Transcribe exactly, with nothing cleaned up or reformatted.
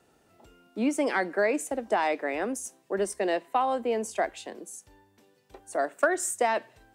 Using our gray set of diagrams, we're just going to follow the instructions. So our first step